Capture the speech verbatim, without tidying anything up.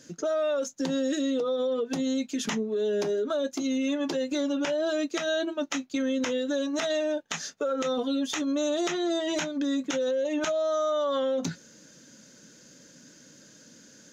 התלסתי אוהבי כשמואל מתאים בגד בגן מתיקים מנדנה ולא רשמים בגריו